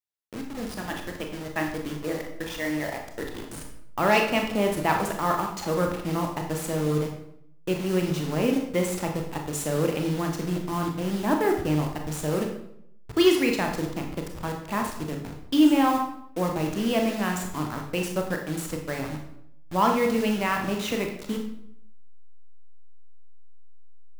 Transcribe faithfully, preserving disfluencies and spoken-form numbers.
Thank you so much for taking the time to be here and for sharing your expertise. All right, Camp Kids, that was our October panel episode. If you enjoyed this type of episode and you want to be on another panel episode, please reach out to the Camp Kids podcast either by email or by DMing us on our Facebook or Instagram. While you're doing that, make sure to keep